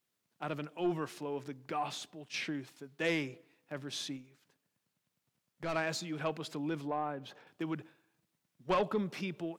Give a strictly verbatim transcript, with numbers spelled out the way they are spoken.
out of an overflow of the gospel truth that they have received. God, I ask that you would help us to live lives that would welcome people